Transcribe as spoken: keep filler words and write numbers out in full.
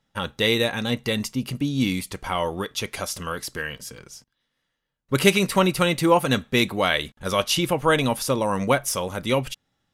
how data and identity can be used to power richer customer experiences. We're kicking twenty twenty-two off in a big way, as our Chief Operating Officer Lauren Wetzel had the opportunity